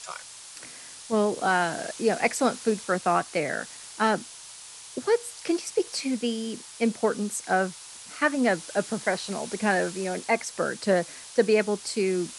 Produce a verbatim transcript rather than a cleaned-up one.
time. Well, uh, you know, excellent food for thought there. Uh, what's can you speak to the importance of having a, a professional to kind of, you know, an expert to to be able to